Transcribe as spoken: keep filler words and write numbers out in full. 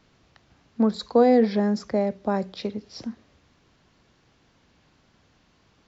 мужское женское падчерица